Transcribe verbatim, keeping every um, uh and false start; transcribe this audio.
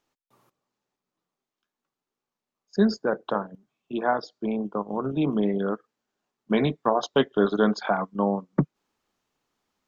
Since that time, he has been the only mayor many Prospect residents have known.